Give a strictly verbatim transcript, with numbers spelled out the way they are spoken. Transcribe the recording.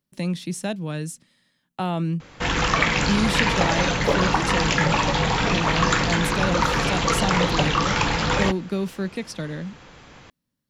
thing she said was, um, you should try for Kickstarter campaign, you know, instead of signing up for Go, go for Kickstarter.